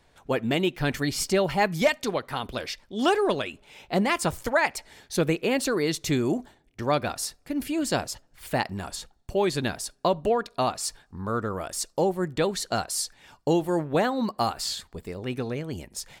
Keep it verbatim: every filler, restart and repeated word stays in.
what many countries still have yet to accomplish, literally. And that's a threat. So the answer is to drug us, confuse us, fatten us, poison us, abort us, murder us, overdose us, overwhelm us with illegal aliens,